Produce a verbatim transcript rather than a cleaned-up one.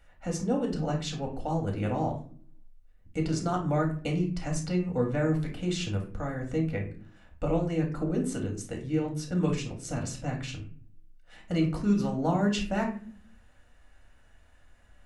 has no intellectual quality at all. It does not mark any testing or verification of prior thinking, but only a coincidence that yields emotional satisfaction, and includes a large fact